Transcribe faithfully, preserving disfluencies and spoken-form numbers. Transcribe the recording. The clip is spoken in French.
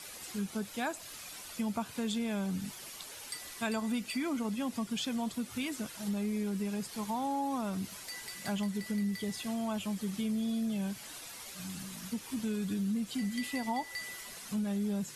ce podcast, qui ont partagé euh, leur vécu. Aujourd'hui, en tant que chef d'entreprise, on a eu des restaurants, euh, agences de communication, agences de gaming, euh, beaucoup de, de métiers différents. On a eu euh,